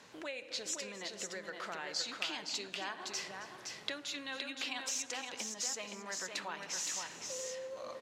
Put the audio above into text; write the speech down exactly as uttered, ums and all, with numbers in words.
Wait just Wait a minute, just the river minute, cries. The river you cries. Can't do you that. Can't do that. Don't you know Don't you can't you know step you can't in the same, in the river, same twice. river twice?